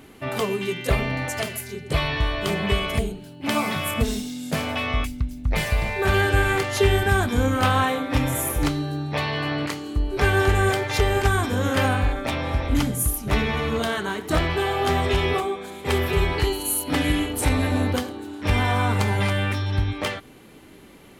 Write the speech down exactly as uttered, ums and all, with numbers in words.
Pull you don't, text you don't, indicate what's next. Marching on a ride, miss you. Marching on a ride, miss you. And I don't know anymore if you miss me too, but I